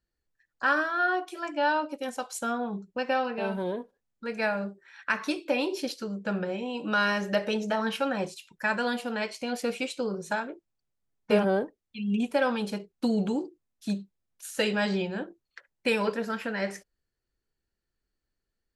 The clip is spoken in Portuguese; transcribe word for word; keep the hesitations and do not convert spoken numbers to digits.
Ah, que legal que tem essa opção. Legal, legal. Aham. Legal. Aqui tem X-tudo também, mas depende da lanchonete. Tipo, cada lanchonete tem o seu X-tudo, sabe? Tem uma Aham. que literalmente é tudo que você imagina. Tem outras lanchonetes